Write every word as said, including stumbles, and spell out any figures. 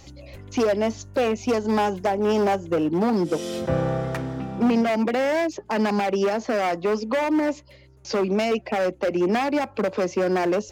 cien especies más dañinas del mundo. Mi nombre es Ana María Ceballos Gómez, soy médica veterinaria, profesional